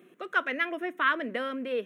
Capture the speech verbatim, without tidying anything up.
ก็กลับไปนั่งรถไฟฟ้าเหมือนเดิมดิ